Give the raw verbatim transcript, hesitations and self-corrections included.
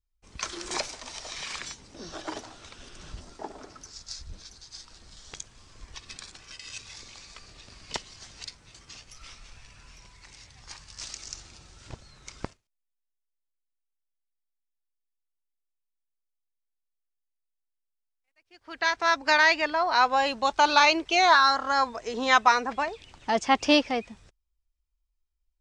खुटा तो अब गड़ाई गेलो, अब बोतल लाइन के और यहाँ बांधबै। अच्छा ठीक है तो।